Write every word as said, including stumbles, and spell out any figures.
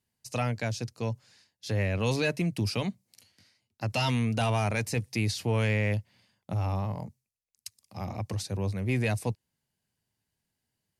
stránka, všetko, že je rozliatým tušom a tam dáva recepty svoje a, a proste rôzne videá, fot-